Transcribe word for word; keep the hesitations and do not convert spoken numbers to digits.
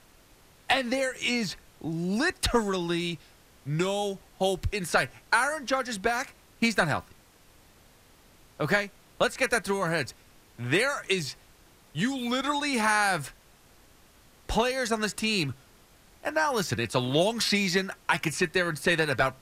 And there is literally no hope in sight. Aaron Judge is back. He's not healthy. Okay? Let's get that through our heads. There is, you literally have players on this team. And now listen, it's a long season. I could sit there and say that about